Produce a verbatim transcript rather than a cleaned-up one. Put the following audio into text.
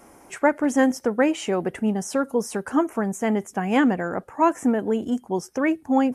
which represents the ratio between a circle's circumference and its diameter, approximately equals three point